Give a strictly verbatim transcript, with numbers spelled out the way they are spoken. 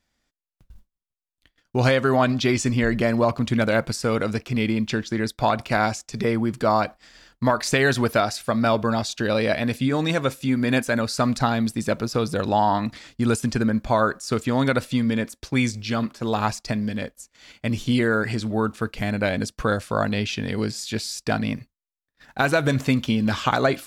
Well, hey everyone, Jason here again. Welcome to another episode of the Canadian Church Leaders Podcast. Today we've got Mark Sayers with us from Melbourne, Australia. And if you only have a few minutes, I know sometimes these episodes, they're long. You listen to them in parts. So if you only got a few minutes, please jump to the last ten minutes and hear his word for Canada and his prayer for our nation. It was just stunning. As I've been thinking, the highlight